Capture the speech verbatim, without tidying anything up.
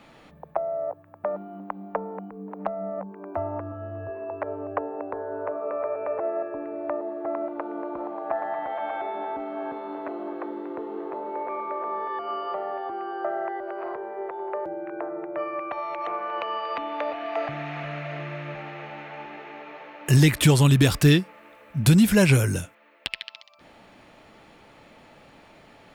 Lectures en liberté, Denis Flageol.